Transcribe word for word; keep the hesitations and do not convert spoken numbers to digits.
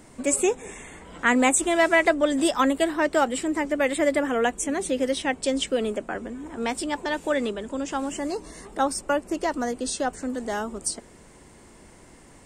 আর matching এর ব্যাপারটা বলে দিই, অনেকের হয়তো অবজেকশন থাকতে পারে এটার সাথে এটা ভালো লাগছে না, সেই ক্ষেত্রে শার্ট চেঞ্জ করে নিতে পারবেন। ম্যাচিং আপনারা করে নেবেন, কোনো সমস্যা নেই। টপস পার্ক থেকে আপনাদেরকে সেই অপশনটা দেওয়া হচ্ছে।